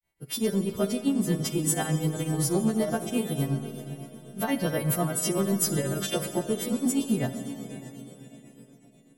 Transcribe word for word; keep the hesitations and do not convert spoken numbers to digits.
Blockieren die Proteinsynthese an den Ribosomen der Bakterien. Weitere Informationen zu der Wirkstoffgruppe finden Sie hier.